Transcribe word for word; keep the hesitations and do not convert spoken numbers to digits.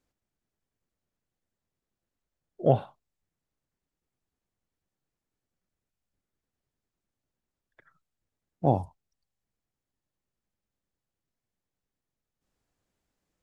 哇，哇，